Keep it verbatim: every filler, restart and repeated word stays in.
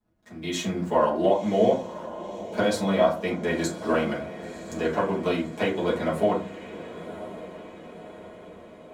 Condition for a lot more. Personally, I think they're just dreaming. They're probably people that can afford